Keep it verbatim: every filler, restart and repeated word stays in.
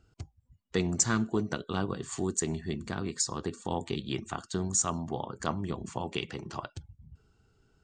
並參觀特拉維夫證券交易所的科技研發中心和金融科技平台。